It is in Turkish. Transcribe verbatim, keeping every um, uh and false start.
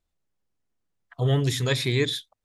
Ama onun dışında şehir